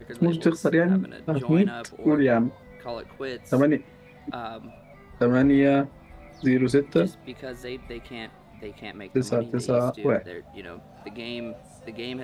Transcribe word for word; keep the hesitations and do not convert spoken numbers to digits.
مش تخسر يعني قول يا عم ثمانية ثمانية زيرو ستة تسعة تسعة واحد.